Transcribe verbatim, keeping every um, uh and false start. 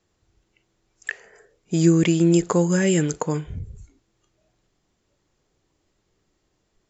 юрий николаенко